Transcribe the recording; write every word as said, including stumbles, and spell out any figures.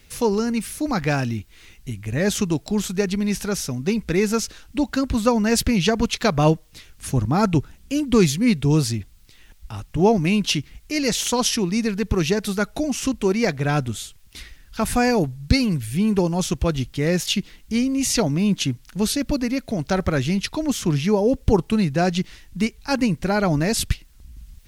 Folane Fumagalli, egresso do curso de Administração de Empresas do campus da Unesp em Jaboticabal, formado em dois mil e doze. Atualmente, ele é sócio-líder de projetos da consultoria Grados. Rafael, bem-vindo ao nosso podcast e, inicialmente, você poderia contar para a gente como surgiu a oportunidade de adentrar a Unesp?